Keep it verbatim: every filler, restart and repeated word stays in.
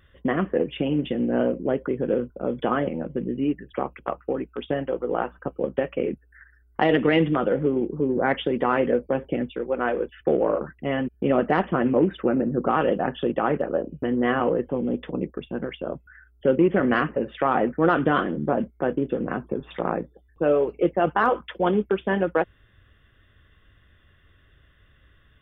massive change in the likelihood of, of dying of the disease. It's dropped about forty percent over the last couple of decades. I had a grandmother who who actually died of breast cancer when I was four. And, you know, at that time, most women who got it actually died of it. And now it's only twenty percent or so. So these are massive strides. We're not done, but but these are massive strides. So it's about twenty percent of breast